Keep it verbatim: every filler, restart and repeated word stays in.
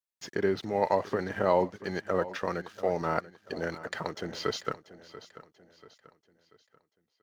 It is more often held in electronic format in an accounting system.